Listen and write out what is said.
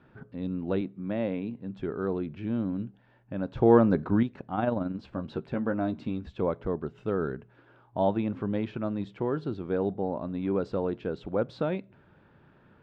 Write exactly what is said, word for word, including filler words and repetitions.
in late May into early June, and a tour on the Greek islands from September nineteenth to October third. All the information on these tours is available on the U S L H S website.